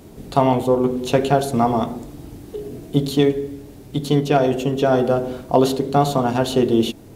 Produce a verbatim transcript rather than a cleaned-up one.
tamam zorluk çekersin ama iki, ikinci ay, üçüncü ayda alıştıktan sonra her şey değişir.